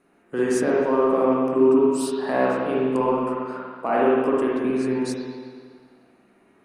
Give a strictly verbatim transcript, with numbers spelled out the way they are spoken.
Recent work on blue roofs have involved pilot project using